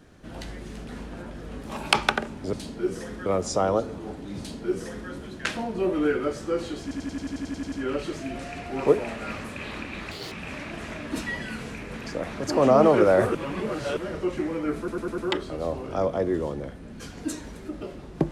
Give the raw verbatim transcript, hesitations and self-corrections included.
Is it, is it on silent? This phone's over there. That's that's just yeah, that's just the work phone now. So, what's going on over there? I thought you wanted there first. I know. I, I do go in there.